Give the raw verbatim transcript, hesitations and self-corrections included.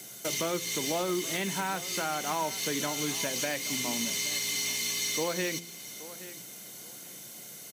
both the low and high side off so you don't lose that vacuum on it. Go ahead.